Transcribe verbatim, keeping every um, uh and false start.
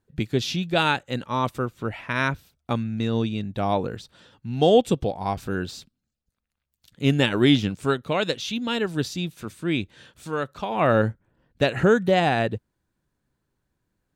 because she got an offer for half a million dollars. Multiple offers in that region for a car that she might have received for free, for a car that her dad